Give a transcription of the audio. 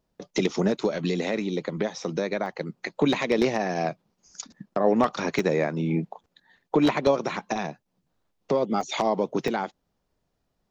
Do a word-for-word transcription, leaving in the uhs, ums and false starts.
التليفونات وقبل الهري اللي كان بيحصل ده يا جدع، كان كان كل حاجه ليها رونقها كده يعني، كل حاجه واخده حقها. تقعد مع اصحابك وتلعب